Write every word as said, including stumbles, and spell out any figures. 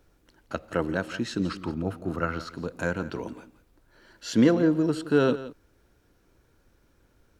отправлявшийся на штурмовку вражеского аэродрома. Смелая вылазка